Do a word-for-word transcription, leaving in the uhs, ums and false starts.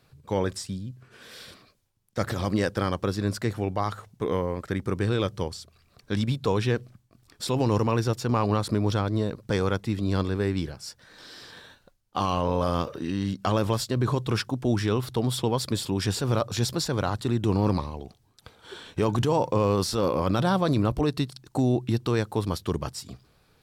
koalicí, tak hlavně teda na prezidentských volbách, které proběhly letos, líbí to, že slovo normalizace má u nás mimořádně pejorativní handlivý výraz. Ale, ale vlastně bych ho trošku použil v tom slova smyslu, že, se vra, že jsme se vrátili do normálu. Jo, kdo s nadáváním na politiku, je to jako s masturbací.